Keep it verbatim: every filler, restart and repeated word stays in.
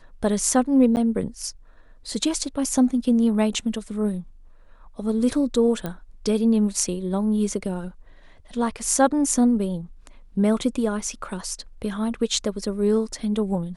but a sudden remembrance, suggested by something in the arrangement of the room, of a little daughter dead in infancy long years ago, that like a sudden sunbeam melted the icy crust behind which there was a real tender woman,